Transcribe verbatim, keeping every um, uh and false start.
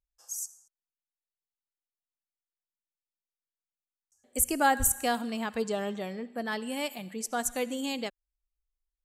इसके बाद इसका हमने यहाँ पे जर्नल जर्नल बना लिया है, एंट्रीज पास कर दी हैं।